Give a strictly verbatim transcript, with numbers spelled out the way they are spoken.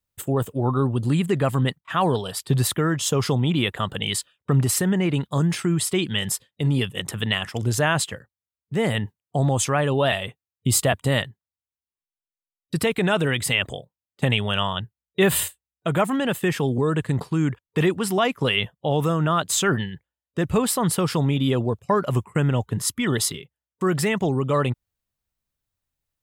Fourth Order would leave the government powerless to discourage social media companies from disseminating untrue statements in the event of a natural disaster. Then, almost right away, he stepped in. To take another example, Tenney went on, if a government official were to conclude that it was likely, although not certain, that posts on social media were part of a criminal conspiracy, for example regarding